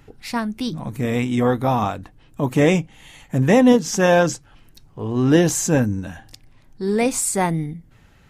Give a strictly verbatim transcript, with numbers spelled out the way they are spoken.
上帝。Okay, your God. Okay, and then it says, listen. Listen.